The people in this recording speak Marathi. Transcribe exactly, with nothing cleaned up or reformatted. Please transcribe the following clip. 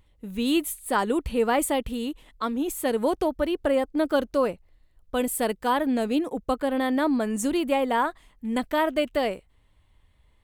वीज चालू ठेवायसाठी आम्ही सर्वतोपरी प्रयत्न करतोय, पण सरकार नवीन उपकरणांना मंजुरी द्यायला नकार देतंय.